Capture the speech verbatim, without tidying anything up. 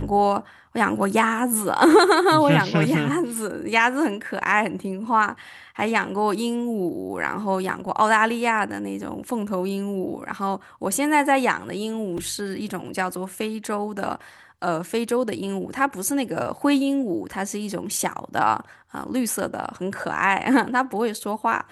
过我养过鸭子，我养过鸭子，鸭子很可爱，很听话，还养过鹦鹉，然后养过澳大利亚的那种凤头鹦鹉，然后我现在在养的鹦鹉是一种叫做非洲的。呃，非洲的鹦鹉，它不是那个灰鹦鹉，它是一种小的啊、呃，绿色的，很可爱，它不会说话。